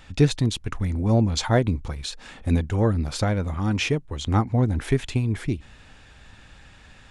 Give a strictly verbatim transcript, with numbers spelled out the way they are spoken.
Distance between Wilma's hiding place and the door in the side of the Han ship was not more than fifteen feet.